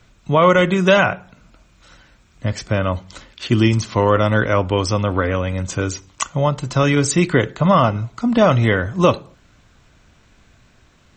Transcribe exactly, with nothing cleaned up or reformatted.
Why would I do that? Next panel. She leans forward on her elbows on the railing and says, I want to tell you a secret. Come on, come down here. Look.